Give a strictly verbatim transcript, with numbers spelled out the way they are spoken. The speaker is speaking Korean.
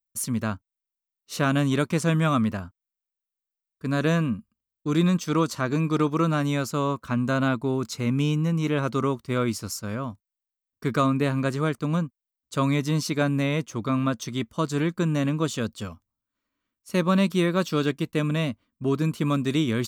맞습니다. 샤는 이렇게 설명합니다. 그날은 우리는 주로 작은 그룹으로 나뉘어서 간단하고 재미있는 일을 하도록 되어 있었어요. 그 가운데 한 가지 활동은 정해진 시간 내에 조각 맞추기 퍼즐을 끝내는 것이었죠. 세 번의 기회가 주어졌기 때문에 모든 팀원들이 열심히